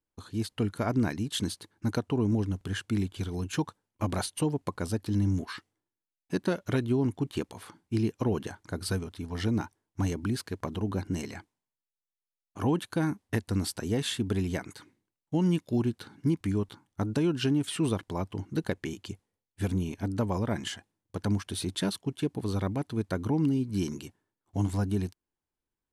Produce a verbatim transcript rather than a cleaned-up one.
Есть только одна личность, на которую можно пришпилить ярлычок «образцово-показательный муж». Это Родион Кутепов, или Родя, как зовет его жена, моя близкая подруга Неля. Родька — это настоящий бриллиант. Он не курит, не пьет, отдает жене всю зарплату до копейки. Вернее, отдавал раньше, потому что сейчас Кутепов зарабатывает огромные деньги. Он владелец